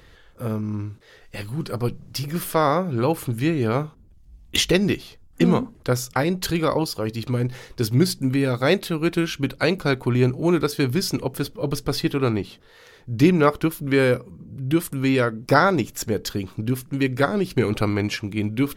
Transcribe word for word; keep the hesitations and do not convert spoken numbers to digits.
Ähm, ja gut, aber die Gefahr laufen wir ja ständig. Immer, mhm. dass ein Trigger ausreicht. Ich meine, das müssten wir ja rein theoretisch mit einkalkulieren, ohne dass wir wissen, ob es, ob es passiert oder nicht. Demnach dürften wir, dürften wir ja gar nichts mehr trinken, dürften wir gar nicht mehr unter Menschen gehen, dürft,